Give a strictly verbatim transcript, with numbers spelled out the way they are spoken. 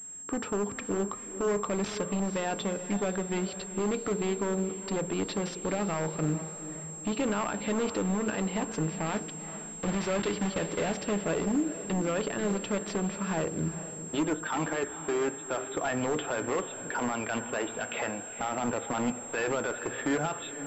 Bluthochdruck, hohe Cholesterinwerte, Übergewicht, wenig Bewegung, Diabetes oder Rauchen. Wie genau erkenne ich denn nun einen Herzinfarkt und wie sollte ich mich als Ersthelferin in solch einer Situation verhalten? Jedes Krankheitsbild, das zu einem Notfall wird, kann man ganz leicht erkennen. Daran, dass man selber das Gefühl hat,